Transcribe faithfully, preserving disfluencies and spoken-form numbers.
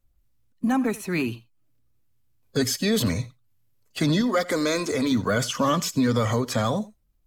Number three. Excuse me, can you recommend any restaurants near the hotel?